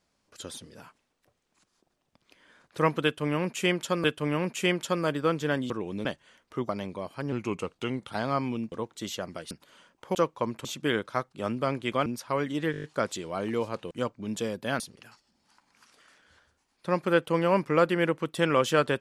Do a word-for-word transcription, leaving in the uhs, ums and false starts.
붙였습니다. 트럼프 대통령 취임 첫 대통령 취임 첫날이던 지난 이십일 일 오늘 불관행과 환율 조작 등 다양한 문제로 지시한 바 있습니다. 폭적 검토 십 일 각 연방기관 사월 일일까지 완료하도록 문제에 대한 있습니다. 트럼프 대통령은 블라디미르 푸틴 러시아 대통령